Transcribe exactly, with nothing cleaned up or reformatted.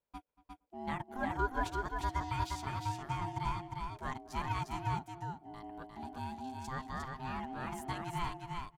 ನಡ್ಕೊಂಡು ಹೋಗೋಷ್ಟು ಹತ್ರದಲ್ಲೇ ಶಾಲೆ ಇದೆ ಅಂದ್ರೆ ಭರ್ಜರಿ ಆಗಿದೆ. ನನ್ನ ಮಕ್ಕಳಿಗೆ ಈ ಜಾಗ ಮಾಡಿಸ್ದಂಗಿದೆ.